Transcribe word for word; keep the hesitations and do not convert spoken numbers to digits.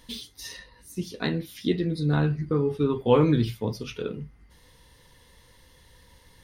sich einen vierdimensionalen Hyperwürfel räumlich vorzustellen.